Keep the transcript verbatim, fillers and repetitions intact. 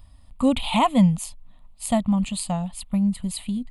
"Good heavens!" said Montresor, springing to his feet.